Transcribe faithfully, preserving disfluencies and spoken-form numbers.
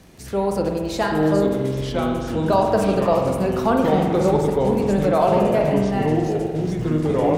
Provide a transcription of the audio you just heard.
Das oder meine Schenkel. Das oder meine Schenkel. Geht das oder geht das nicht? Kann ich einen grossen Pulli drüber anlegen?